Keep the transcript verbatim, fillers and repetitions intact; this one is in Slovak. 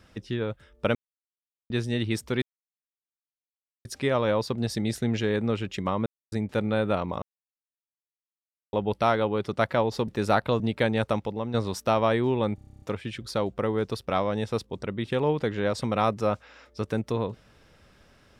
pre mňa bude znieť historicky, ale ja osobne si myslím, že jedno, že či máme internet a má alebo tak, alebo je to taká osoba, tie základníkania tam podľa mňa zostávajú, len trošičku sa upravuje to správanie sa spotrebiteľov, takže ja som rád za, za tento